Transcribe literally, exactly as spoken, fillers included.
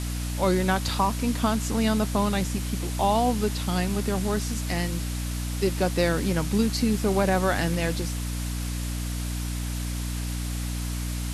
or you're not talking constantly on the phone. I see people all the time with their horses, and they've got their, you know, Bluetooth or whatever, and they're just